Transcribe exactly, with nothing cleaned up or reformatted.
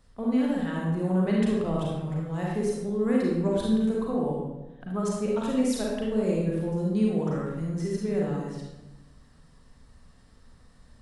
On the other hand, the ornamental part of modern life is already rotten to the core and must be utterly swept away before the new order of things is realized.